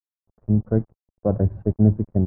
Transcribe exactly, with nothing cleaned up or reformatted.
pinprick, but a significant